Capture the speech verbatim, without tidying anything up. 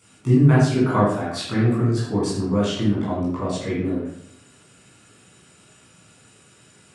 Then Master Carfax sprang from his horse and rushed in upon the prostrate miller.